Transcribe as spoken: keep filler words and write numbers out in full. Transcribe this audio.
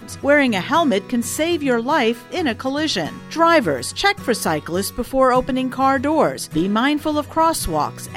Wearing a helmet can save your life in a collision. Drivers, check for cyclists before opening car doors. Be mindful of crosswalks